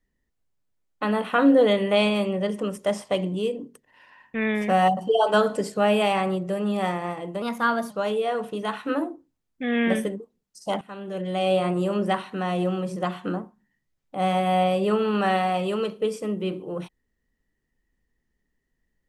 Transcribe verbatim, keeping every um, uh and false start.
انا الحمد لله نزلت مستشفى جديد. امم. ففيها ضغط شوية، يعني الدنيا الدنيا صعبة شوية وفي زحمة. بس امم. الدنيا ماشية الحمد لله، يعني يوم زحمة يوم مش زحمة. آه يوم آه يوم البيشنت بيبقوا